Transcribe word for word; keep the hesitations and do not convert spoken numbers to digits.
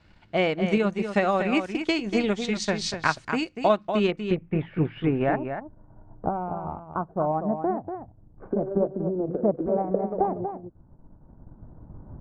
Ε, διότι θεωρήθηκε η δήλωσή σας αυτή ότι επί της ουσίας αθωώνεται, ξεπλένεται.